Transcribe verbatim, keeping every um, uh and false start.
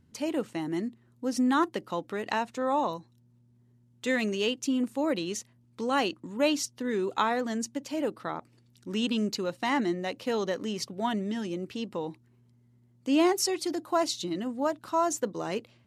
potato famine was not the culprit after all. During the eighteen forties, blight raced through Ireland's potato crop, leading to a famine that killed at least one million people. The answer to the question of what caused the blight